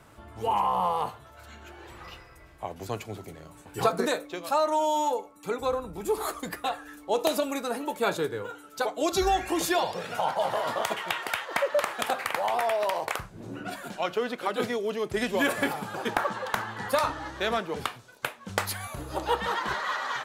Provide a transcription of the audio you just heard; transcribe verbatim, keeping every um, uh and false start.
와. 아 무선 청소기네요. 야, 자 근데 제가... 타로 결과로는 무조건 그러니까 어떤 선물이든 행복해 하셔야 돼요. 자 와. 오징어 굿이요. 와. 아 저희 집 가족이 오징어 되게 좋아해요. 자 대만족.